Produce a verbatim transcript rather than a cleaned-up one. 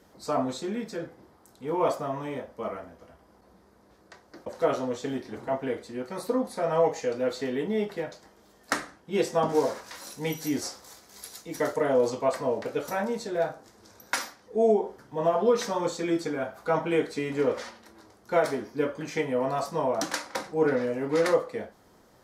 сам усилитель, его основные параметры. В каждом усилителе в комплекте идет инструкция, она общая для всей линейки. Есть набор метиз и, как правило, запасного предохранителя. У моноблочного усилителя в комплекте идет кабель для включения выносного уровня регулировки